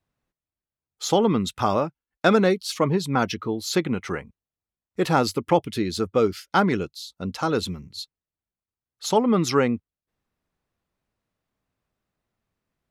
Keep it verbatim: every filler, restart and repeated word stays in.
Solomon's power emanates from his magical signet ring. It has the properties of both amulets and talismans. Solomon's ring